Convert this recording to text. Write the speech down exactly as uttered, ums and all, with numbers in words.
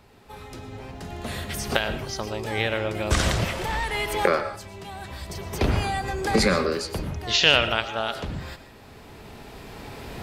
Spam or something, or get a gun. Sure. He's gonna lose. You should have knifed that.